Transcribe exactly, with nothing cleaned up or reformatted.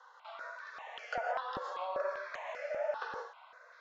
Команда сбор.